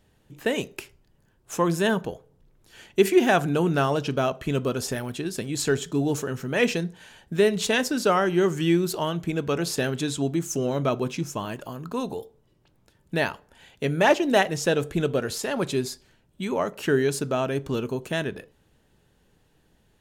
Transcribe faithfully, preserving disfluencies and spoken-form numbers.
think. For example, if you have no knowledge about peanut butter sandwiches and you search Google for information, then chances are your views on peanut butter sandwiches will be formed by what you find on Google. Now, imagine that instead of peanut butter sandwiches, you are curious about a political candidate.